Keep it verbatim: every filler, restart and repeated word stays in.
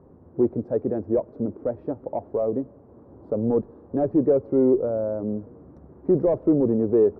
we can take it down to the optimum pressure for off-roading. So mud. Now if you go through, um, if you drive through mud in your vehicle,